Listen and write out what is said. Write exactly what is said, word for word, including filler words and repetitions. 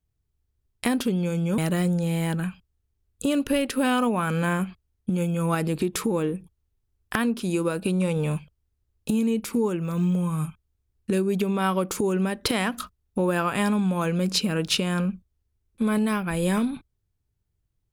ento nyonyo anyera anyera. In pe itwero wana nyonyo wajo ki twol. An kiyuba ki nyonyo. In i twol mamwa. Lewijo mako twol matek oweko en omol me cito cen. Manaka yam.